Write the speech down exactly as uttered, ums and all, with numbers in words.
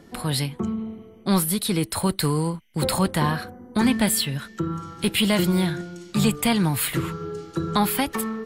projet. On se dit qu'il est trop tôt ou trop tard, on n'est pas sûr. Et puis l'avenir, il est tellement flou. En fait,